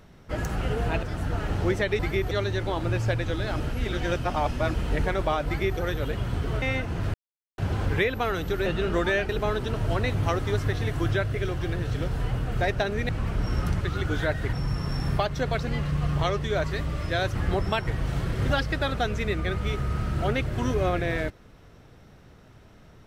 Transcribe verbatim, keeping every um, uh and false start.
ওই সাইডে দিকেই চলে যেরকম আমাদের সাইডে চলে, এখানেও বা দিকেই ধরে চলে। রেল বানানো হয়েছিল, এর জন্য রোডের রেল বানানোর জন্য অনেক ভারতীয় স্পেশালি গুজরাট থেকে লোকজন এসেছিলো, তাই তানজিনিয়া স্পেশালি গুজরাট থেকে পাঁচ ছয় পার্সেন্ট ভারতীয় আছে যারা মোটমাটে, কিন্তু আজকে তারা তানজিনিয়ান, কেন কি অনেক পুরো মানে